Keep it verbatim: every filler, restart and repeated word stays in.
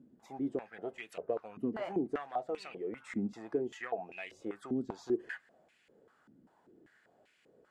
心力状态都觉得找不到工作。可是你知道吗？社会上有一群其实更需要我们来协助，或者是